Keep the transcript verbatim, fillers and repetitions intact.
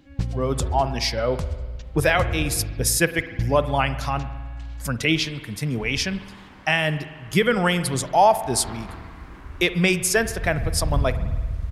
Rhodes on the show without a specific bloodline confrontation continuation. And given Reigns was off this week, it made sense to kind of put someone like